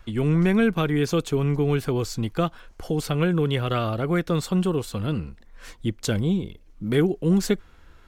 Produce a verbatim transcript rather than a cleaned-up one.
용맹을 발휘해서 전공을 세웠으니까 포상을 논의하라라고 했던 선조로서는 입장이 매우 옹색